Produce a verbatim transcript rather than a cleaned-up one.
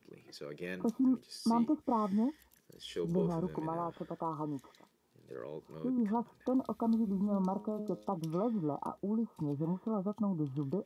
So again, mám to správně? Zdvihla ruku malá cepatá hanička. Její hlas v ten okamžik zněl Markétě tak vlezle a úlisně, že musela zatnout zuby